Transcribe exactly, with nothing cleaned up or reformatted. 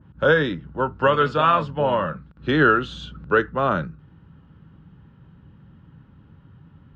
Hey, we're Brothers Osborne. Here's Break Mine.